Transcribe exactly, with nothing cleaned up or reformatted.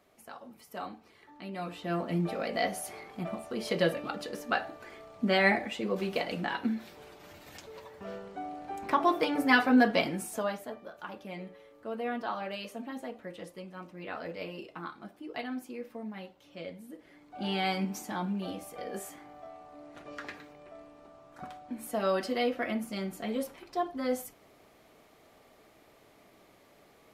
myself. So I know she'll enjoy this, and hopefully she doesn't watch this, but there she will be getting that. A couple things now from the bins. So I said that I can go there on Dollar Day. Sometimes I purchase things on three dollar Day. Um, a few items here for my kids and some nieces. So today, for instance, I just picked up this